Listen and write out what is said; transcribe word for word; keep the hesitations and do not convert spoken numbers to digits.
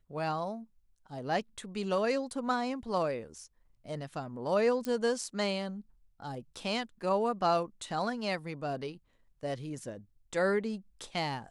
Well, I like to be loyal to my employers, and if I'm loyal to this man, I can't go about telling everybody that he's a dirty cat.